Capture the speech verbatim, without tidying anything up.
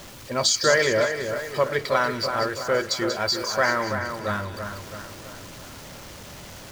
In Australia, public lands are referred to as Crown land.